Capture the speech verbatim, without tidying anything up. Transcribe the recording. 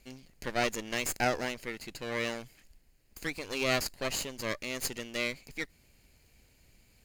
provides a nice outline for the tutorial. Frequently asked questions are answered in there. If you're